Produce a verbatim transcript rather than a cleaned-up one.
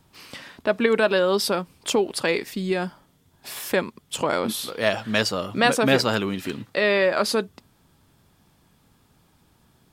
Der blev der lavet så to, tre, fire, fem, tror jeg også. Ja, masser, masser, masser af Halloween-film. Øh, og så